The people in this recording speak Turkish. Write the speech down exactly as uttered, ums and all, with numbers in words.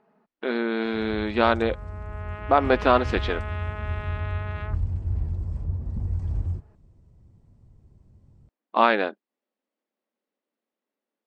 Ee, yani ben Metehan'ı seçerim. Aynen.